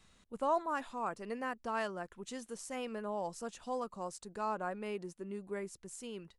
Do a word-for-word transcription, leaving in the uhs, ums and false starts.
With all my heart, and in that dialect which is the same in all, such holocaust to God I made as the new grace beseemed.